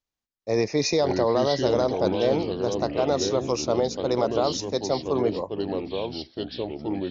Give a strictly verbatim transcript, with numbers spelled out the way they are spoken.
Edifici amb teulades de gran pendent, destacant els reforçaments perimetrals fets amb formigó.